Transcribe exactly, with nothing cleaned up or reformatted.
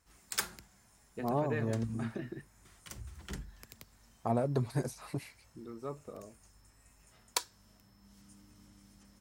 اه يتفاداهم. يعني على قد ما نقدر. بالظبط اه.